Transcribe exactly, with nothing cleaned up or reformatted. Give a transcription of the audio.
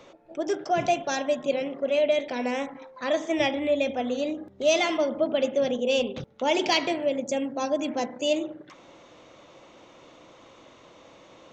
புதுக்கோட்டை பார்வைத்திறன் குறையுடையோருக்கான அரசு நடுநிலைப் பள்ளியில் ஏழாம் வகுப்பு படித்து வருகிறேன். வழிகாட்டு வெளிச்சம் பகுதி பத்தில்